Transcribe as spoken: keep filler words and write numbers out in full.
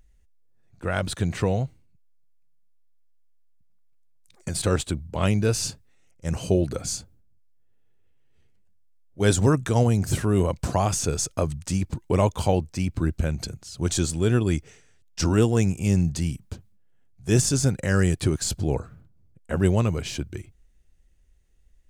grabs control and starts to bind us and hold us. As we're going through a process of deep, what I'll call deep repentance, which is literally drilling in deep, this is an area to explore. Every one of us should be.